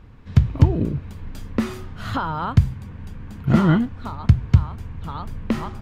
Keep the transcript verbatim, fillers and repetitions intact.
Oh. Ha. All right. Ha. Ha. Ha. Ha.